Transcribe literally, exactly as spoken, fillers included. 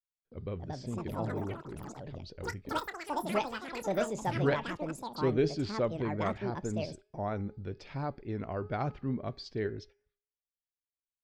above, above the sink, and all the liquid comes out again. So this is something that happens on so this is something that happens upstairs. on the tap in our bathroom upstairs.